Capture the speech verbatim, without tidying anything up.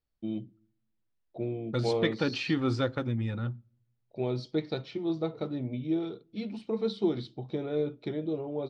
com, As com as, expectativas da academia, né? com as expectativas da academia e dos professores, porque, né, querendo ou não,